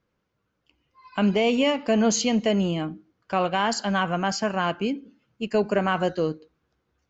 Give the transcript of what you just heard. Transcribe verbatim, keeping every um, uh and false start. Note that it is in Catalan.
Em deia que no s'hi entenia, que el gas anava massa ràpid i que ho cremava tot.